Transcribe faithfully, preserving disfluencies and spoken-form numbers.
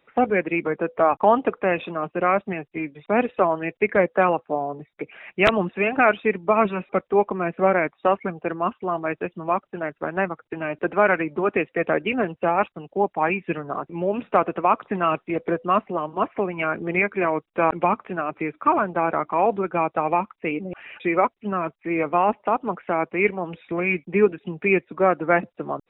sabiedrībai, tad tā kontaktēšanās ar ārstniecības personu ir tikai telefoniski. Ja mums vienkārši ir bažas par to, ka mēs varētu saslimt ar maslām, vai es esmu vakcinēts vai nevakcinēts, tad var arī doties pie tā ģimenes ārsta un kopā izrunāt. Mums tātad vakcinācija pret maslām masliņām ir iekļauta vakcinācijas kalendārā kā obligātā vakcīna. Šī vakcinācija valsts apmaksāta ir mums līdz divdesmit piecu gadu vecumam.